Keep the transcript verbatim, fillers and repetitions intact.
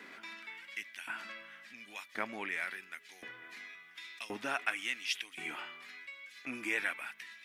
eta guakamolearen dako. Hau da haien historioa. Gera bat.